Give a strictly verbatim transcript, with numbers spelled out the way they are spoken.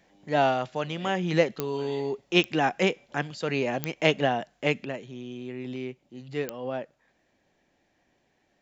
ya for Neymar he like to act lah eh I'm sorry I mean act lah act like he really injured or what